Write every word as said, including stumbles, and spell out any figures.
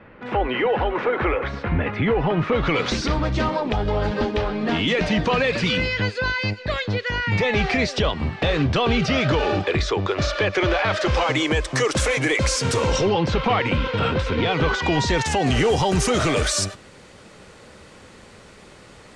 Van Johan Veukelers. Met Johan Veukelers. Jetty Paletti. Danny Christian en Donny Diego. Er is ook een spetterende afterparty met Kurt Frederiks. De Hollandse Party. Het verjaardagsconcert van Johan Veukelers.